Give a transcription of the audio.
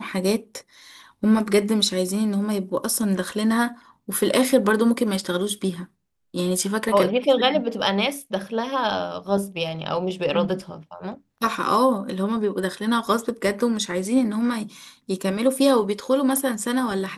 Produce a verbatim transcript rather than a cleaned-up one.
حاجات هما بجد مش عايزين ان هما يبقوا اصلا داخلينها، وفي الاخر برضو ممكن ما يشتغلوش بيها. يعني انت فاكره هو كان دي في الغالب بتبقى ناس داخلها غصب يعني، او مش بإرادتها، فاهمة؟ صح، اه اللي هما بيبقوا داخلينها غصب بجد ومش عايزين ان هما ي- يكملوا فيها، وبيدخلوا مثلا سنه ولا